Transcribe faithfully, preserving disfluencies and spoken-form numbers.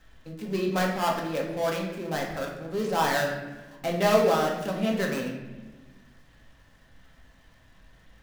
to leave my property according to my personal desire, and no one shall hinder me.